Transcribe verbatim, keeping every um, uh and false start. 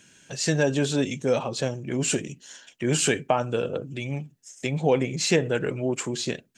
现在就是一个好像流水流水般的灵灵活灵现的人物出现。